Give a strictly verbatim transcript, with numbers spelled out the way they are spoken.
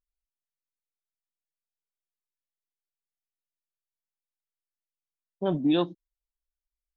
হ্যাঁ, বিরক্ত